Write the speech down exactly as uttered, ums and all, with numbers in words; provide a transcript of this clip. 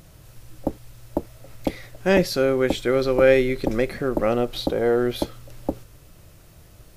I so wish there was a way you could make her run upstairs.